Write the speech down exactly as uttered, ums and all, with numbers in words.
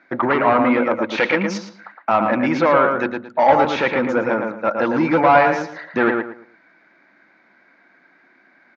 a great army of the chickens. Um, and these are the, all the chickens that have uh, illegalized their